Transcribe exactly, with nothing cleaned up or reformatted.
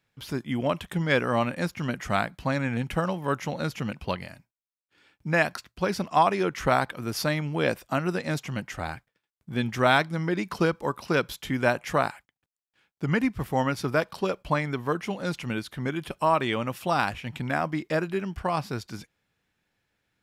that you want to commit are on an instrument track playing an internal virtual instrument plugin. Next, place an audio track of the same width under the instrument track, then drag the MIDI clip or clips to that track. The MIDI performance of that clip playing the virtual instrument is committed to audio in a flash and can now be edited and processed as